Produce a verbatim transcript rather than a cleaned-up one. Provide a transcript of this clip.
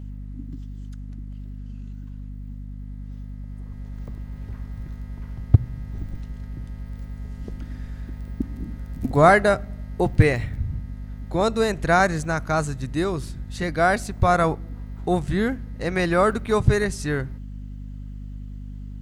Guarda o pé. Quando entrares na casa de Deus, chegar-se para ouvir é melhor do que oferecer.